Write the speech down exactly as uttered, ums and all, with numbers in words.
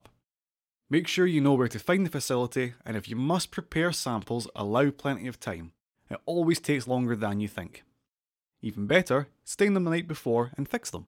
Make sure you know where to find the facility, and if you must prepare samples, allow plenty of time. It always takes longer than you think. Even better, stain them the night before and fix them.